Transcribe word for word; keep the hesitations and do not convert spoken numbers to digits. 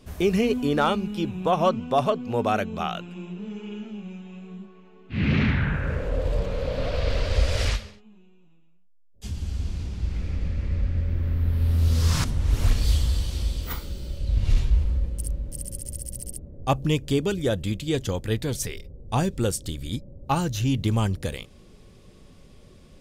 इन्हें इनाम की बहुत बहुत मुबारकबाद। अपने केबल या डीटीएच ऑपरेटर से आई प्लस टीवी आज ही डिमांड करें।